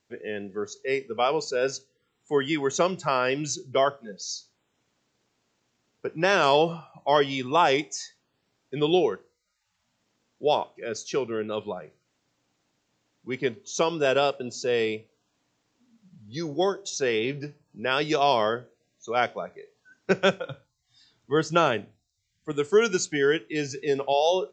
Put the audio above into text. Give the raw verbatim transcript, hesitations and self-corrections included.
in verse eight, the Bible says, "For ye were sometimes darkness, but now are ye light in the Lord. Walk as children of light." We can sum that up and say, you weren't saved, now you are, so act like it. Verse nine, "For the fruit of the Spirit is in all